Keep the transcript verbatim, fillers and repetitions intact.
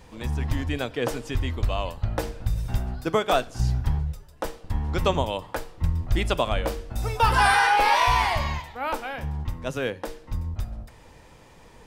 Mister Cutie ng Quezon City, Cubao. The Barkads, gutom ako. Pizza ba kayo? Bakit? Bakit? Kasi